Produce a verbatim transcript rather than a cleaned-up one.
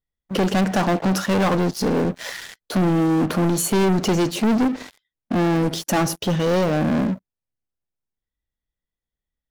quelqu'un que tu as rencontré lors de te, ton, ton lycée ou tes études euh, qui t'a inspiré euh...